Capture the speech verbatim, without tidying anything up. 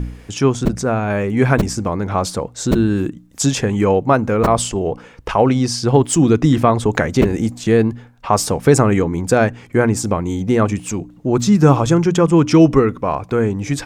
就是在约翰尼斯堡那个 hostel， 是之前由曼德拉所逃离时候住的地方所改建的一间 hostel， 非常的有名，在约翰尼斯堡你一定要去住。我记得好像就叫做 Joburg 吧，对，你去查